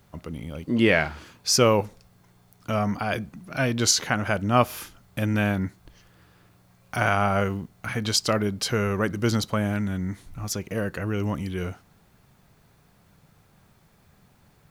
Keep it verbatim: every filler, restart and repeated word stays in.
company. Like, yeah. So, um, I, I just kind of had enough. And then, uh, I just started to write the business plan, and I was like, Eric, I really want you to